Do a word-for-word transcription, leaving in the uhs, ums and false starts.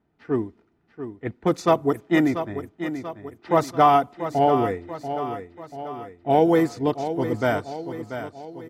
truth. Truth. It puts up with anything. anything. Trust God always. Always. Always looks for the best.